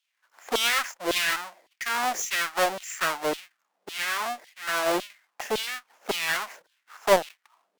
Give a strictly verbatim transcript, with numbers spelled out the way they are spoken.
five one two seven seven one nine three five four.